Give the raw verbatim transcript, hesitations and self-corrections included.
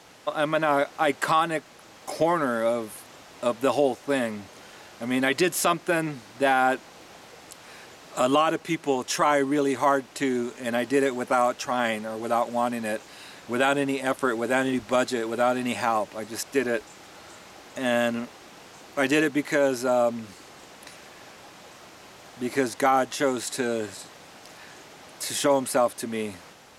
I'm an uh, iconic corner of, of the whole thing. I mean, I did something that a lot of people try really hard to, and I did it without trying or without wanting it, without any effort, without any budget, without any help. I just did it. And I did it because um, because God chose to to show himself to me.